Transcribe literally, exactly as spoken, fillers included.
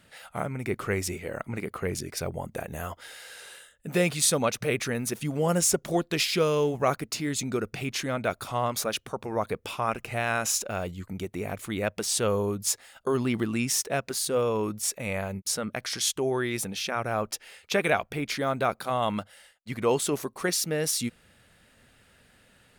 All right, I'm going to get crazy here. I'm going to get crazy because I want that now. And thank you so much, patrons. If you want to support the show, Rocketeers, you can go to patreon.com slash Purple Rocket Podcast. Uh, you can get the ad-free episodes, early released episodes, and some extra stories and a shout out. Check it out, patreon dot com. You could also, for Christmas, you